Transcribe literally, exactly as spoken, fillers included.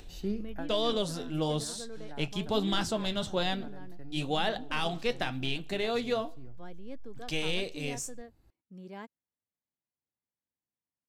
Sí, todos los, los equipos más o menos juegan igual, aunque también creo yo que es